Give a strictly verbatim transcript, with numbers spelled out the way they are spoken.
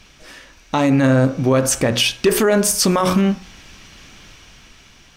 eine Word Sketch Difference zu machen.